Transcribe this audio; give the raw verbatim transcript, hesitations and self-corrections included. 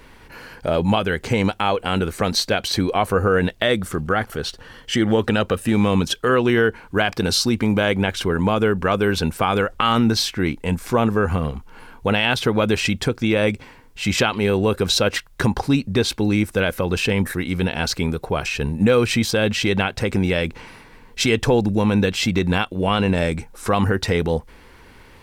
A mother came out onto the front steps to offer her an egg for breakfast. She had woken up a few moments earlier, wrapped in a sleeping bag next to her mother, brothers, and father on the street in front of her home. When I asked her whether she took the egg, she shot me a look of such complete disbelief that I felt ashamed for even asking the question. No, she said, she had not taken the egg. She had told the woman that she did not want an egg from her table.